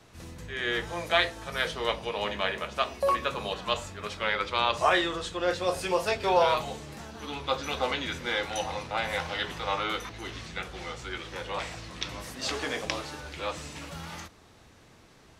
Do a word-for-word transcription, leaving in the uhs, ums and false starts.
えー、今回金谷小学校の方に参りました森田と申します。よろしくお願いいたします。はい、よろしくお願いします。すいません、今日は子供たちのためにですね、もう大変励みとなる今日一日になると思います。よろしくお願いします。一生懸命頑張らせていただきます。